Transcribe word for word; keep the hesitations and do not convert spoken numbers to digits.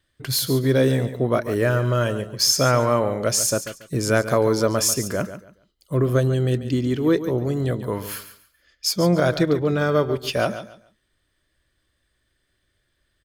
Tusuubirayo enkuba ey'amaanyi ku ssaawa awo nga ssatu ez'akawozamasiga oluvannyuma eddirirwe obunnyogovu so ng'ate bwe bunaaba bukya